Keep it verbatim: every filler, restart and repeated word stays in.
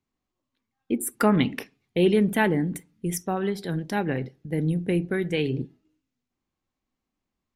Its comic, "Alien Talent", is published on Tabloid, the new paper daily.